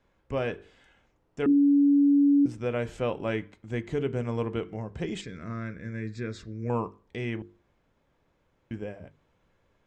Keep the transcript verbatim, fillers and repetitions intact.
But there were that I felt like they could have been a little bit more patient on, and they just weren't able to do that.